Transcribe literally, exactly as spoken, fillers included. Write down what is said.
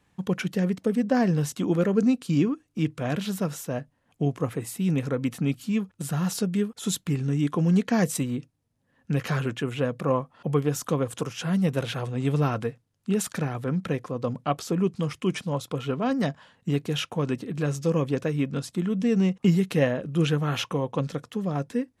почуття відповідальності у виробників і, перш за все, у професійних робітників засобів суспільної комунікації, не кажучи вже про обов'язкове втручання державної влади. Яскравим прикладом абсолютно штучного споживання, яке шкодить для здоров'я та гідності людини і яке дуже важко контрактувати,